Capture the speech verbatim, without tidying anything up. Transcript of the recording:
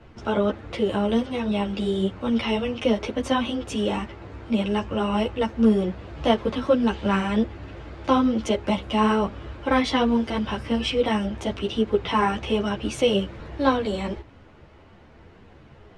ปรดถือเอาเลิกงามยามดีวันคล้ายวันเกิดเทพเจ้าเฮ่งเจียเหรียญหลักร้อยหลักหมื่นแต่พุทธคุณหลักล้านต้อมเจ็ดแปดเก้าราชาวงการพระเครื่องชื่อดังจัดพิธีพุทธาเทวาภิเษกหล่อเหรียญ